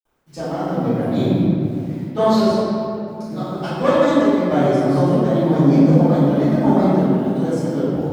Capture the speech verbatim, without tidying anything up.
llamado mecanismo. Entonces, no, actualmente en mi país nosotros tenemos en este momento, en este momento,